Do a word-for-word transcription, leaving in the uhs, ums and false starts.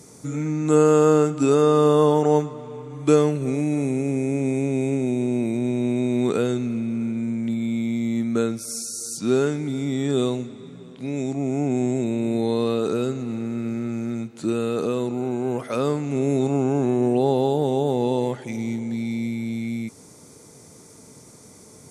نادى ربه أني مسني الضر وأنت أرحم الراحمين